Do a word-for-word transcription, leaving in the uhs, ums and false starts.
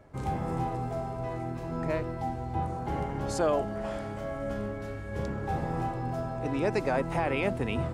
Okay? So, in the other guy, Pat Anthony,